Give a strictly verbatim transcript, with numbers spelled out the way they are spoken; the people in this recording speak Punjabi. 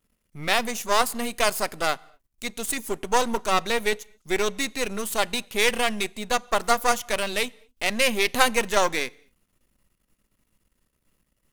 ਮੈਂ ਵਿਸ਼ਵਾਸ ਨਹੀਂ ਕਰ ਸਕਦਾ ਕਿ ਤੁਸੀਂ ਫੁੱਟਬਾਲ ਮੁਕਾਬਲੇ ਵਿੱਚ ਵਿਰੋਧੀ ਧਿਰ ਨੂੰ ਸਾਡੀ ਖੇਡ ਰਣਨੀਤੀ ਦਾ ਪਰਦਾਫਾਸ਼ ਕਰਨ ਲਈ ਇੰਨੇ ਹੇਠਾਂ ਗਿਰ ਜਾਓਗੇ।